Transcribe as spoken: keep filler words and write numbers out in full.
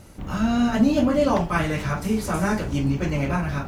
อ่าอันนี้ยังไม่ได้ลองไปเลยครับที่ซาวน่ากับยิมนี้เป็นยังไงบ้างนะครับ